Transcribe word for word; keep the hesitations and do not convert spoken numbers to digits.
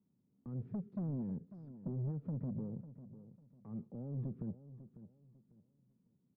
On fifteen minutes, we'll hear from people on all different